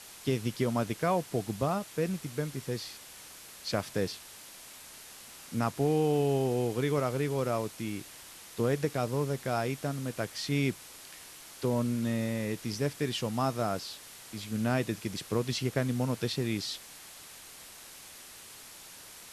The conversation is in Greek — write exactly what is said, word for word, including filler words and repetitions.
και δικαιωματικά ο Πογκμπά παίρνει την πέμπτη θέση σε αυτές. Να πω γρήγορα γρήγορα ότι το έντεκα δώδεκα ήταν μεταξύ των, ε, της δεύτερης ομάδας της United και της πρώτης, είχε κάνει μόνο τέσσερις